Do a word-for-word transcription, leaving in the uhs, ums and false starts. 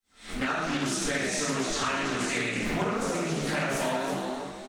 Now that you spent so much time with it, one of the things you kind of follow